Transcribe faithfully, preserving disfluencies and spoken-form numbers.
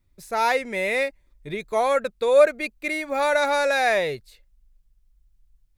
व्यवसाय मे रिकॉर्ड तोड़ बिक्री भ रहल अछि।